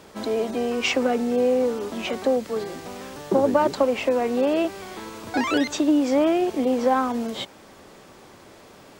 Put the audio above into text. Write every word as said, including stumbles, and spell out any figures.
Des, des chevaliers euh, du château opposé. Pour battre les chevaliers, on peut utiliser les armes